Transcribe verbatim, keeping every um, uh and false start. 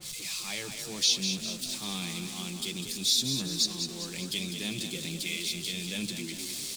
a higher portion of time on getting consumers on board and getting them to get engaged and getting them to be